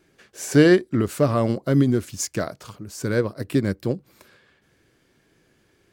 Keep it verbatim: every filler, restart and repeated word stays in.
c'est le pharaon Amenophis quatre, le célèbre Akhénaton,